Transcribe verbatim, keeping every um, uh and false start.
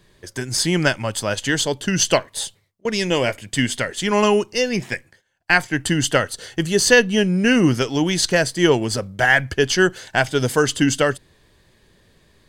Just didn't see him that much last year. Saw two starts. What do you know after two starts? You don't know anything after two starts. If you said you knew that Luis Castillo was a bad pitcher after the first two starts,